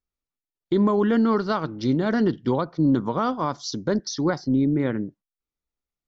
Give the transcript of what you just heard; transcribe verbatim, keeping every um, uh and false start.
Imawlan ur d aɣ-ǧǧin ara neddu akken nebɣa ɣef ssebba n teswiɛt n yimiren.